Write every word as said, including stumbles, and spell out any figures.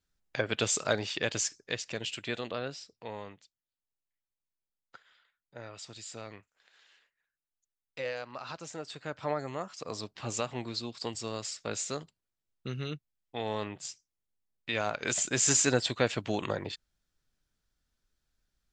Er wird das eigentlich, er hat das echt gerne studiert und alles. Und äh, was wollte ich sagen? Er ma- hat das in der Türkei ein paar Mal gemacht, also ein paar Sachen gesucht und sowas, weißt du? Mhm. Und ja, es, es ist in der Türkei verboten, meine ich.